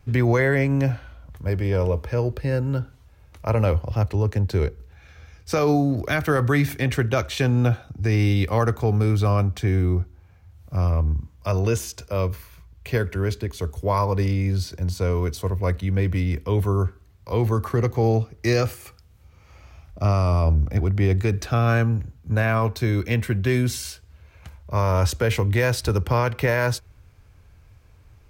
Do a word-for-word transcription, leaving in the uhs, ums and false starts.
be wearing maybe a lapel pin. I don't know. I'll have to look into it. So after a brief introduction, the article moves on to um, a list of characteristics or qualities. And so it's sort of like you may be over, overcritical if um, it would be a good time now to introduce a special guest to the podcast.